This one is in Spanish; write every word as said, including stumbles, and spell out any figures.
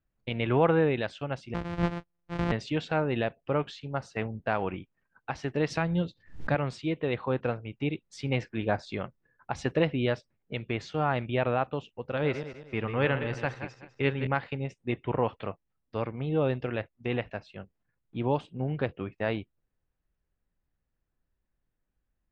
en el borde de la zona silenciosa de la Próxima Centauri. Hace tres años, Caron siete dejó de transmitir sin explicación. Hace tres días empezó a enviar datos otra vez, pero no eran mensajes, eran imágenes de tu rostro, dormido dentro de la, de la estación. Y vos nunca estuviste ahí.